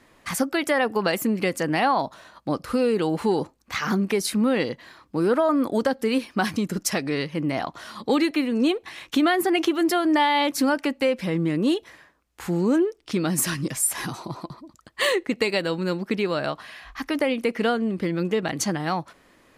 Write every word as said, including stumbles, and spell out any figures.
다섯 글자라고 말씀드렸잖아요. 뭐 토요일 오후 다 함께 춤을 뭐 이런 오답들이 많이 도착을 했네요. 오육일육 님 김한선의 기분 좋은 날 중학교 때 별명이 부은 김한선이었어요. 그때가 너무너무 그리워요. 학교 다닐 때 그런 별명들 많잖아요.